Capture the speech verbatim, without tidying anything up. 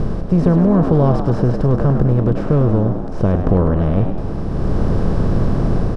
These are mournful auspices to accompany a betrothal, sighed poor Renee.